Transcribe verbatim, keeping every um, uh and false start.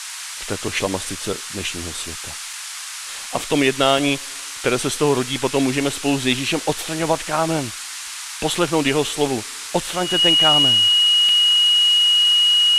v této šlamastice dnešního světa. A v tom jednání, které se z toho rodí, potom můžeme spolu s Ježíšem odstraňovat kámen. Poslechnout jeho slovu. Odstraňte ten kámen.